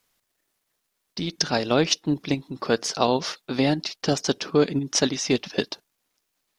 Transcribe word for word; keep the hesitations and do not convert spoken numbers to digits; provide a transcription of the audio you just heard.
Die drei Leuchten blinken kurz auf, während die Tastatur initialisiert wird.